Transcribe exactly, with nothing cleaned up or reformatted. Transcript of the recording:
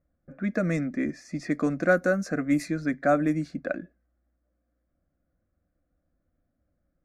gratuitamente si se contratan servicios de cable digital.